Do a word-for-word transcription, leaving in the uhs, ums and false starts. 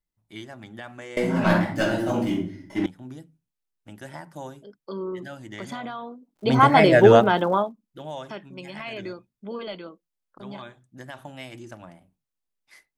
Ý là mình đam mê nhưng mà thành thật hay không thì thì mình không biết, mình cứ hát thôi, Ừ, đến ừ, đâu thì có đến sao thôi. đâu, đi Mình hát thấy là hay để là vui được. mà, đúng không? Đúng rồi, Thật, mình mình thấy thấy hay là hay là được, được. vui là được, công Đúng nhận. rồi, đứa nào không nghe thì đi ra ngoài.